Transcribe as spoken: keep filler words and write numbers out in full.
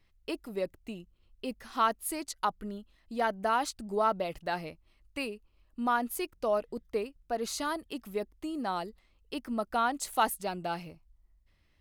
ਇੱਕ ਵਿਅਕਤੀ ਇੱਕ ਹਾਦਸੇ 'ਚ ਆਪਣੀ ਯਾਦਦਾਸ਼ਤ ਗੁਆ ਬੈਠਦਾ ਹੈ ਤੇ ਮਾਨਸਿਕ ਤੌਰ ਉੱਤੇ ਪਰੇਸ਼ਾਨ ਇੱਕ ਵਿਅਕਤੀ ਨਾਲ ਇੱਕ ਮਕਾਨ 'ਚ ਫਸ ਜਾਂਦਾ ਹੈ।